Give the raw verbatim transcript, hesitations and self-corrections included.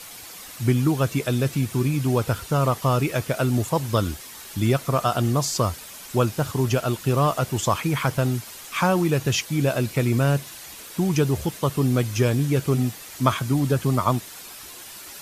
باللغة التي تريد وتختار قارئك المفضل ليقرأ النص ولتخرج القراءة صحيحة. حاول تشكيل الكلمات. توجد خطة مجانية محدودة عن